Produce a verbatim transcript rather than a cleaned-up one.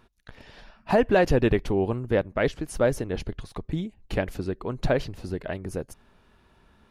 Halbleiterdetektoren werden beispielsweise in der Spektroskopie, Kernphysik und Teilchenphysik eingesetzt.